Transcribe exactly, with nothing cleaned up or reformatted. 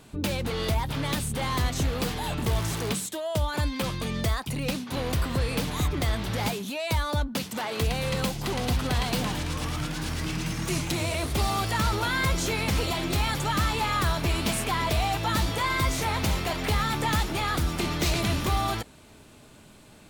Где билет на сдачу, вот в ту сторону и на три буквы. Надоело быть твоей куклой. Ты перепутал, мальчик, я не твоя. Беги скорей подальше, как от огня. Ты перепутал.